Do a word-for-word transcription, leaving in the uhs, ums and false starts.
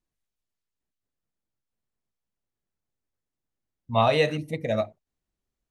ما هي دي الفكره بقى.